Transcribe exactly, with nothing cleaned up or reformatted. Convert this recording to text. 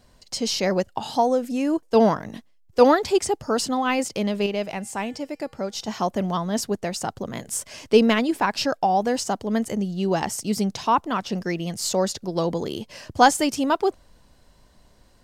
to share with all of you, Thorne. Thorne takes a personalized, innovative, and scientific approach to health and wellness with their supplements. They manufacture all their supplements in the U S using top-notch ingredients sourced globally. Plus, they team up with